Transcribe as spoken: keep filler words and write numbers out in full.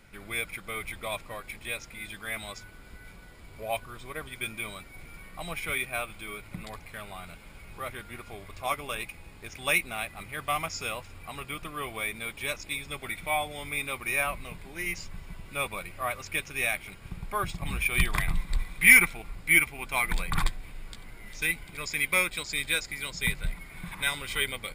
your whips, your boats, your golf carts, your jet skis, your grandma's walkers, whatever you've been doing. I'm going to show you how to do it in North Carolina. We're out here at beautiful Watauga Lake. It's late night. I'm here by myself. I'm going to do it the real way. No jet skis, nobody following me, nobody out, no police, nobody. All right, let's get to the action. First, I'm going to show you around. Beautiful, beautiful Watauga Lake. See? You don't see any boats, you don't see any jet skis, you don't see anything. Now I'm going to show you my boat.